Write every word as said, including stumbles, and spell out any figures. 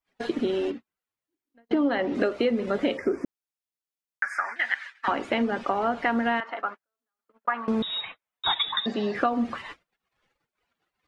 chị thì nói chung là đầu tiên mình có thể thử sống chẳng hạn, hỏi xem là có camera chạy bằng xung quanh gì không.